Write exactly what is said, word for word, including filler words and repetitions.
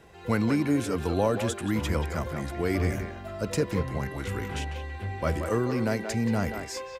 When leaders of the largest retail companies weighed in, a tipping point was reached. By the early nineteen nineties,